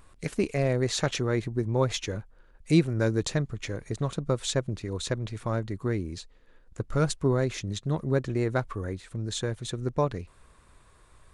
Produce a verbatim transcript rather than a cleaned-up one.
If the air is saturated with moisture, even though the temperature is not above seventy or seventy-five degrees, the perspiration is not readily evaporated from the surface of the body.